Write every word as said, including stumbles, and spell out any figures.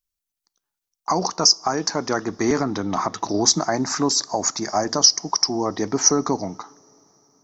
Auch das Alter der Gebärenden hat großen Einfluss auf die Altersstruktur der Bevölkerung.